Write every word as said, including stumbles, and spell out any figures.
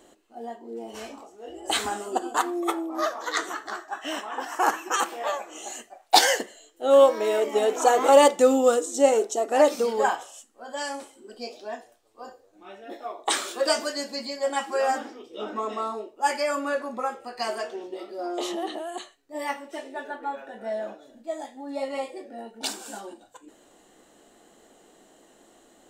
Hola kuya guys. Oh meu Deus, agora é duas, gente, agora é duas. Vou dar um que vai. Vou dar por despedida na folha do mamão. Larguei o meu comprando pra casa com o negão. Kaya ako sa pinagkapag ka daw. Kaya kuya guys, pero kung